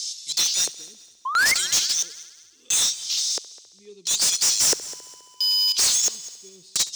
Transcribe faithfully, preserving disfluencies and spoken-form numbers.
The other bit. First.